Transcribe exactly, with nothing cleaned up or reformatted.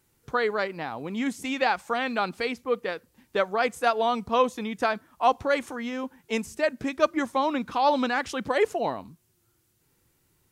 pray right now. When you see that friend on Facebook that, that writes that long post and you type, I'll pray for you, instead pick up your phone and call them and actually pray for them.